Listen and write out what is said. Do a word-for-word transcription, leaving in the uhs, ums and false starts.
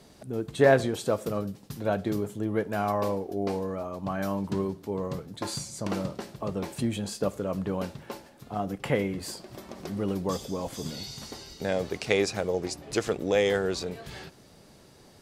The jazzier stuff that, I'm, that I do with Lee Ritenour or uh, my own group, or just some of the other fusion stuff that I'm doing, uh, the K's really work well for me. Now the K's had all these different layers, and